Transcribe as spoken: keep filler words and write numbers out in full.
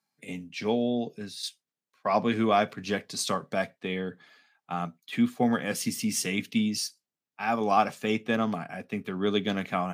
and Joel is probably who I project to start back there. Um, two former S E C safeties. I have a lot of faith in them. I, I think they're really going to kind